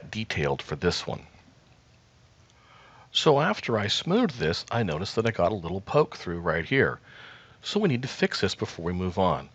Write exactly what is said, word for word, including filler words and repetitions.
detailed for this one. So after I smoothed this, I noticed that I got a little poke through right here. So we need to fix this before we move on.